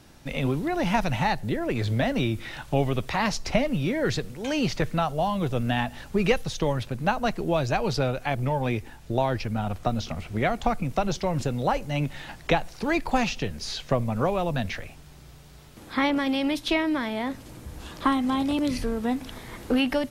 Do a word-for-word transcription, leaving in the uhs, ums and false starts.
And we really haven't had nearly as many over the past ten years, at least, if not longer than that. We get the storms, but not like it was. That was an abnormally large amount of thunderstorms. We are talking thunderstorms and lightning. Got three questions from Monroe Elementary. Hi, my name is Jeremiah. Hi, my name is Ruben. We go